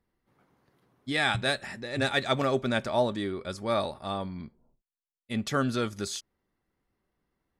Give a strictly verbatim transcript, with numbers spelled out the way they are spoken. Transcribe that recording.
Yeah, that, and I, I want to open that to all of you as well. Um, in terms of the